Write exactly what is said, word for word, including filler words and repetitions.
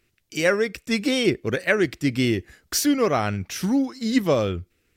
Eric D G oder Eric D G, Xynoran, True Evil,